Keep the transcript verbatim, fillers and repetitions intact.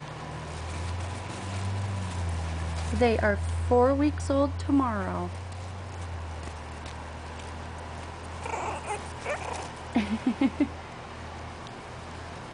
They are four weeks old tomorrow.